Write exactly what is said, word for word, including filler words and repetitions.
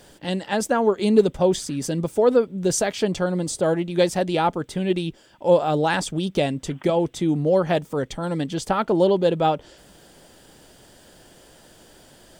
And as now we're into the postseason, before the, the section tournament started, you guys had the opportunity uh, last weekend to go to Moorhead for a tournament. Just talk a little bit about